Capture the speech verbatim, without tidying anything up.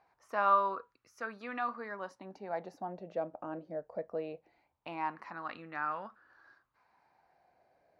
So, so you know who you're listening to. I just wanted to jump on here quickly and kind of let you know.